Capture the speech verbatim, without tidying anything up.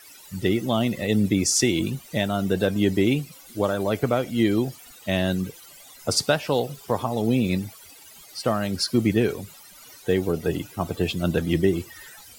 Dateline N B C, and on the W B, What I Like About You, and a special for Halloween starring Scooby-Doo. They were the competition on W B.